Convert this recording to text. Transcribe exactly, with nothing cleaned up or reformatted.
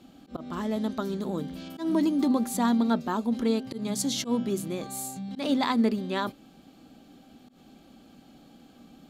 Papala ng Panginoon nang muling dumagsa ang mga bagong proyekto niya sa show business. Nailaan na rin niya